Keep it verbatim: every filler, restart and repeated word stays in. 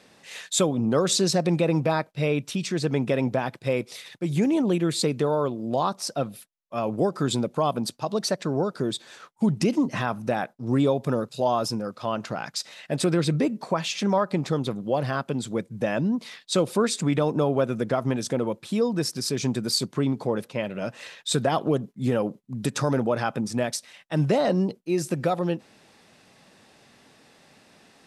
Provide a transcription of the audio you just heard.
So nurses have been getting back pay, teachers have been getting back pay, but union leaders say there are lots of uh, workers in the province, public sector workers, who didn't have that reopener clause in their contracts. And so there's a big question mark in terms of what happens with them. So first, we don't know whether the government is going to appeal this decision to the Supreme Court of Canada. So that would, you know, determine what happens next. And then is the government